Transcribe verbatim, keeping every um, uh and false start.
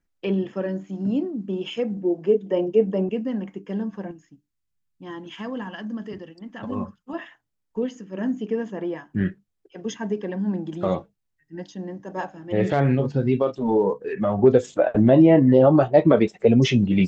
الفرنسيين بيحبوا جدا جدا جدا انك تتكلم فرنسي. يعني حاول على قد ما تقدر ان انت قبل ما اه تروح كورس فرنسي كده سريع. ما مم. بيحبوش حد يكلمهم انجليزي، ما اه تعتمدش ان انت بقى فاهمان هي لي. فعلا النقطة دي برضو موجودة في ألمانيا، إن هم هناك ما بيتكلموش إنجليزي.